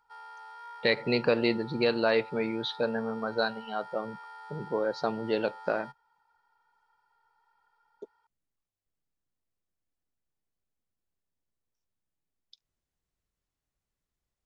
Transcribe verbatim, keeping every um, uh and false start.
Technically real life में use करने में मजा नहीं आता उन, उनको, ऐसा मुझे लगता है।